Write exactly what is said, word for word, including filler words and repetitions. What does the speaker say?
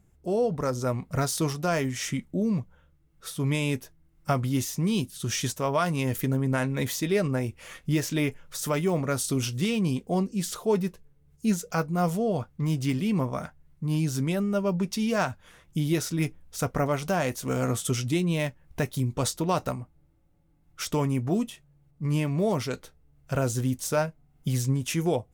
образом рассуждающий ум сумеет объяснить существование феноменальной Вселенной, если в своем рассуждении он исходит из одного неделимого, неизменного бытия, и если сопровождает свое рассуждение таким постулатом: что-нибудь не может развиться из ничего.